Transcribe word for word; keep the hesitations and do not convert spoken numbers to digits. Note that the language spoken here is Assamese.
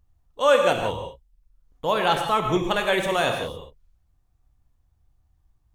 ঐ গাধ, তই ৰাস্তাৰ ভুলফালে গাড়ী চলাই আছ।